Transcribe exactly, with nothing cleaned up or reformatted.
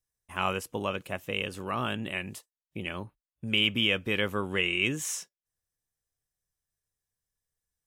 how this beloved cafe is run, and, you know, maybe a bit of a raise.